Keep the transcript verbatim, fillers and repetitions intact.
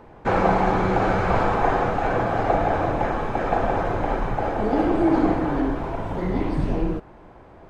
Ladies and gentlemen, the next train